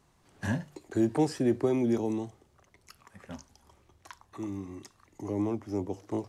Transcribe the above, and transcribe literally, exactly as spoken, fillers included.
Hein? Ça dépend si c'est des poèmes ou des romans. D'accord. Hum, vraiment le plus important,